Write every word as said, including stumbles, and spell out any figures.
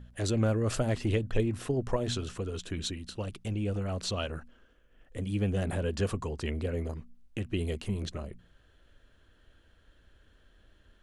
As a matter of fact, he had paid full prices for those two seats like any other outsider, and even then had a difficulty in getting them, it being a King's night.